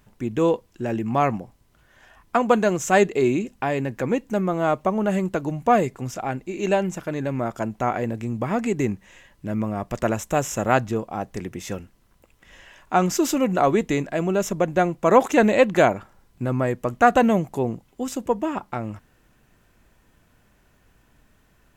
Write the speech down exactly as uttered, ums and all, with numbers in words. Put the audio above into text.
Pido Lalimarmo. Ang bandang side A ay nagkamit ng mga pangunahing tagumpay kung saan iilan sa kanilang mga kanta ay naging bahagi din ng mga patalastas sa radyo at telebisyon. Ang susunod na awitin ay mula sa bandang Parokya ni Edgar na may pagtatanong kung uso pa ba ang